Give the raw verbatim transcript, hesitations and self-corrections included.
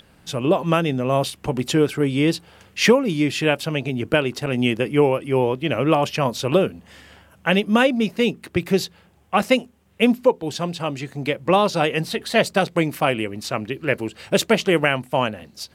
It's a lot of money in the last probably two or three years. Surely you should have something in your belly telling you that you're, you're you know, last chance saloon. And it made me think, because I think in football sometimes you can get blasé, and success does bring failure in some levels, especially around finance.